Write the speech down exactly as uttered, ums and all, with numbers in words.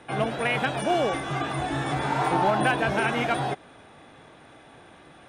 ลงเปลทั้งคู่อุบลราชธานีครับ